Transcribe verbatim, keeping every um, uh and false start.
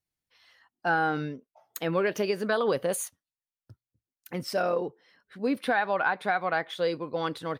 Um, and we're going to take Isabella with us. And so we've traveled. I traveled, actually. We're going to North